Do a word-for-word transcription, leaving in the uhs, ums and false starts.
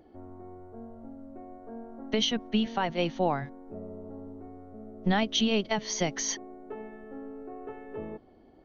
Bishop b five a four. Knight g eight f six.